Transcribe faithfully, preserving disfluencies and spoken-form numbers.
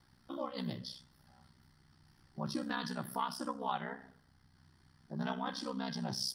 One more image. I want you to imagine a faucet of water, and then I want you to imagine a